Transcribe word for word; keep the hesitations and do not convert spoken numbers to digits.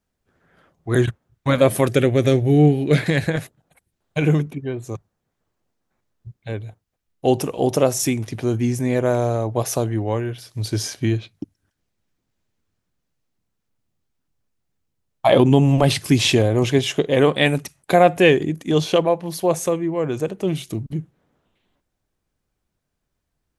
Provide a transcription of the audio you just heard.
O gajo bué da forte era bué da burro. Era muito engraçado. Era. Outra, outra assim, tipo da Disney, era Wasabi Warriors. Não sei se vias. Ah, é o nome mais clichê. Eram os gajos, que- era, era tipo karaté. E eles chamavam-se Wasabi Warriors. Era tão estúpido.